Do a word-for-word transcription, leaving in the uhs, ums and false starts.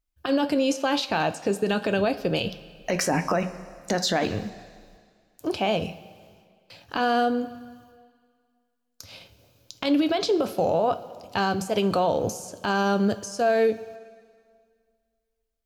I'm not going to use flashcards because they're not going to work for me. Exactly. That's right. Okay. Um, and we mentioned before um, setting goals. Um, so